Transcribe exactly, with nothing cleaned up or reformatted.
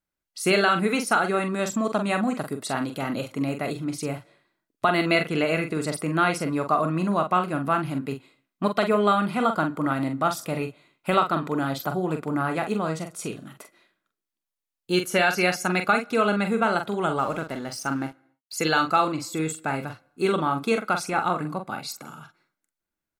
Siellä on hyvissä ajoin myös muutamia muita kypsään ikään ehtineitä ihmisiä. Panen merkille erityisesti naisen, joka on minua paljon vanhempi, mutta jolla on helakanpunainen baskeri, helakanpunaista huulipunaa ja iloiset silmät. Itse asiassa me kaikki olemme hyvällä tuulella odotellessamme, sillä on kaunis syyspäivä, ilma on kirkas ja aurinko paistaa.